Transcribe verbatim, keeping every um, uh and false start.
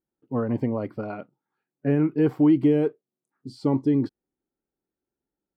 or anything like that. And if we get something